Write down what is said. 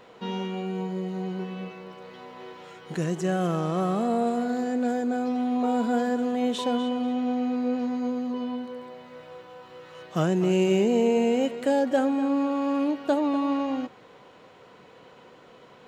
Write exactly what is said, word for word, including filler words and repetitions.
गजाननं महर्निशम् अनेकदं तं